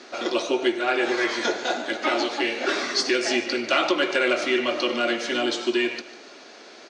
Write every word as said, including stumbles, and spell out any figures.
La Coppa Italia direi che è il caso che stia zitto. Intanto mettere la firma a tornare in finale scudetto.